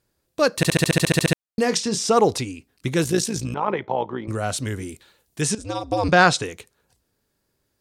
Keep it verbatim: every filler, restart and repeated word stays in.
But next is subtlety, because this is not a Paul Greengrass movie. This is not bombastic.